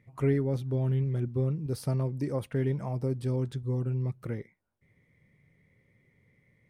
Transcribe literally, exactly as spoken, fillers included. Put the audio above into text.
McRae was born in Melbourne, the son of the Australian author George Gordon McRae.